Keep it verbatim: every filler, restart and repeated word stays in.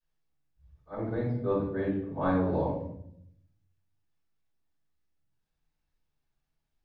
I'm going to build a bridge a mile long.